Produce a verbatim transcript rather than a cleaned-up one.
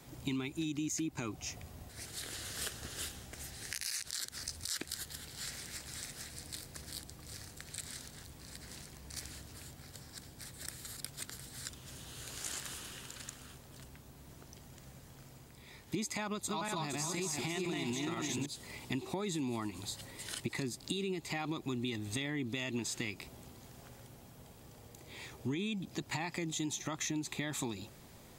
in my E D C pouch. These tablets also have safe handling instructions and poison warnings, because eating a tablet would be a very bad mistake. Read the package instructions carefully.